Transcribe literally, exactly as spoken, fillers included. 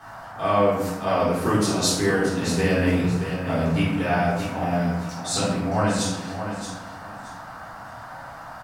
of uh, the fruits of the Spirit has been a uh, deep dive on Sunday mornings.